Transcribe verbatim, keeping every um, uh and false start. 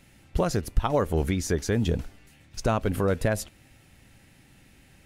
plus its powerful V six engine. Stop in for a test